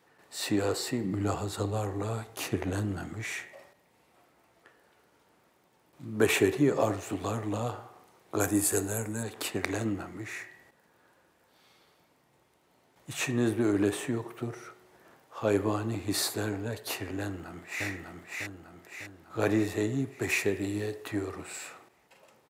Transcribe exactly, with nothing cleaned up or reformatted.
siyasi mülahazalarla kirlenmemiş, beşeri arzularla, garizelerle kirlenmemiş, içinizde öylesi yoktur, hayvani hislerle kirlenmemiş, kirlenmemiş, kirlenmemiş. Garize-i beşeriye diyoruz.